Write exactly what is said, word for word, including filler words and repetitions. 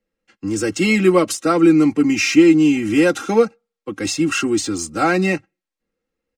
незатейливо обставленном помещении ветхого, покосившегося здания,